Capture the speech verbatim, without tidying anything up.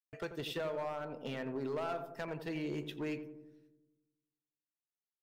put the show on, and we love coming to you each week.